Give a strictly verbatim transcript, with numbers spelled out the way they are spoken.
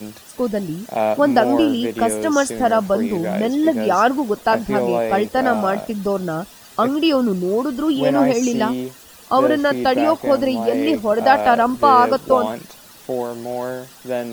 ದಲ್ಲಿ ಒಂದ್ ಅಂಗಡಿಲಿ ಕಸ್ಟಮರ್ಸ್ ತರ ಬಂದು ಮೆಲ್ಲಗ್ ಯಾರಿಗೂ ಗೊತ್ತಾಗ್ದ ಹಾಗೆ ಕಳ್ತನ ಮಾಡ್ತಿದ್ದೋರ್ನ ಅಂಗಡಿಯವನು ನೋಡಿದ್ರು ಏನು ಹೇಳಿಲ್ಲ. ಅವರನ್ನ ತಡೆಯೋಕ್ ಹೋದ್ರೆ ಎಲ್ಲಿ ಹೊಡೆದಾಟ ರಂಪ ಆಗತ್ತೋ ಅಂತ